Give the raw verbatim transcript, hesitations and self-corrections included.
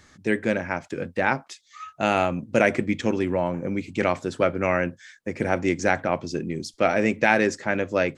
they're going to have to adapt. Um, but I could be totally wrong, and we could get off this webinar and they could have the exact opposite news. But I think that is kind of like